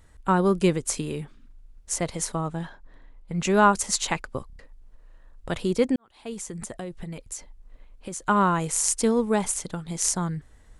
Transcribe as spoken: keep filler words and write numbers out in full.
"I will give it to you," said his father, and drew out his cheque-book. But he did not hasten to open it. His eyes still rested on his son.